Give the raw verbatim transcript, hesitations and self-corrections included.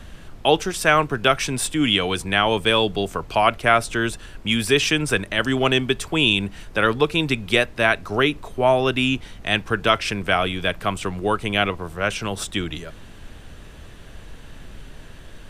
Ultrasound Production Studio is now available for podcasters, musicians, and everyone in between that are looking to get that great quality and production value that comes from working at a professional studio.